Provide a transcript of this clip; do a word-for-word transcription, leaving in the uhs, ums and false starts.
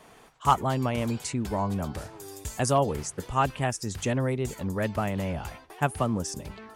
Hotline Miami two, wrong number. As always, the podcast is generated and read by an A I. Have fun listening.